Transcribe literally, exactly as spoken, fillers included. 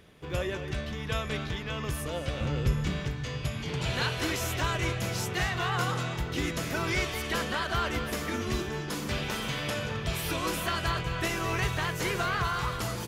輝くきらめきなのさ。なくしたりしてもきっといつかたどり着く。そうさだって俺たちは